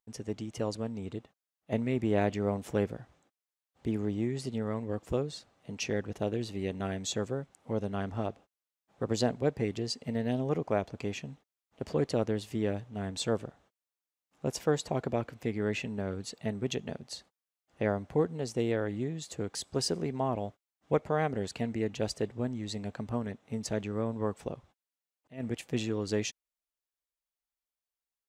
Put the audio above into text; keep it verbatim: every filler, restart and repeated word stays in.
into the details when needed, and maybe add your own flavor. Be reused in your own workflows and shared with others via N I M Server or the N I M Hub. Represent web pages in an analytical application deployed to others via N I M Server. Let's first talk about configuration nodes and widget nodes. They are important as they are used to explicitly model what parameters can be adjusted when using a component inside your own workflow, and which visualization